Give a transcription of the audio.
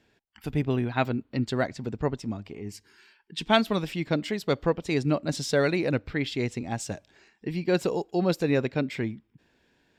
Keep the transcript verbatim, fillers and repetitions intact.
for people who haven't interacted with the property market is Japan's one of the few countries where property is not necessarily an appreciating asset. If you go to almost any other country,